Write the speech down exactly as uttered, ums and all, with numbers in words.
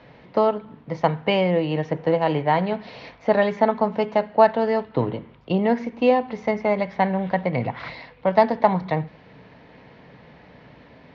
de San Pedro y en los sectores aledaños se realizaron con fecha cuatro de octubre y no existía presencia de Alexandrum catenera. Por lo tanto, estamos tranquilos.